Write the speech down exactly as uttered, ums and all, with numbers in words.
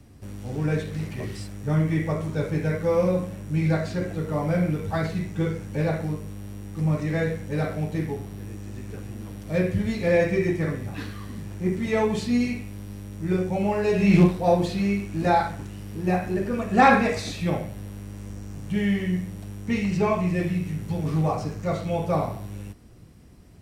On vous l'a expliqué. Gang n'est pas tout à fait d'accord, mais il accepte quand même le principe qu'elle a, comment dirais, elle a compté beaucoup. Et puis, elle a été déterminante. Et puis, il y a aussi, le, comme on l'a dit, je crois aussi, la, la, la, l'aversion du paysan vis-à-vis du bourgeois, cette classe montante.